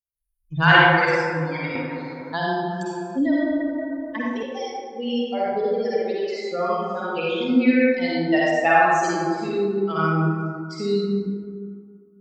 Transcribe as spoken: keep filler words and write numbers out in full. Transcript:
Hi, Chris. Good morning. Um, you know, I think that we are building a really strong foundation here, and that's balancing two um, two